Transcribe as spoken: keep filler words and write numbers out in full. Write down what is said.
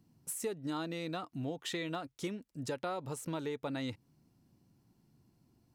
स्य ಜ್ಞಾನೇನ ಮೋಕ್ಷೇಣ ಕಿಂ ಜಟಾಭಸ್ಮಲೇಪನೈಃ